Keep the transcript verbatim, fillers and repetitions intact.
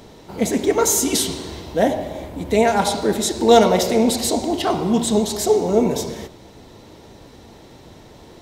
Esse aqui é maciço, né? E tem a superfície plana, mas tem uns que são pontiagudos, são uns que são lâminas.